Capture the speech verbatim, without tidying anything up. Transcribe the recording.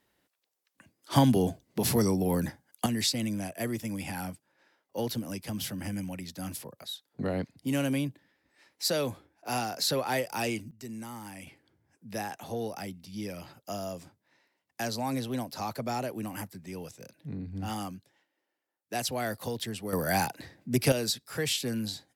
humble before the Lord, understanding that everything we have ultimately comes from him and what he's done for us. Right. You know what I mean? So, uh, so I, I deny that whole idea of, as long as we don't talk about it, we don't have to deal with it. Mm-hmm. Um, that's why our culture is where we're at, because Christians